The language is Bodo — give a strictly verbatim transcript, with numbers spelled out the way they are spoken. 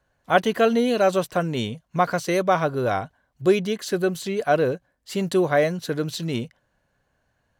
आथिखालनि राजस्थाननि माखासे बाहागोआ वैदिक सोदोमस्रि आरो सिन्धु हायेन सोदोमस्रिनि